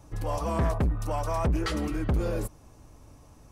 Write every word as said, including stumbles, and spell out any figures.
Parade, parade et on les baisse.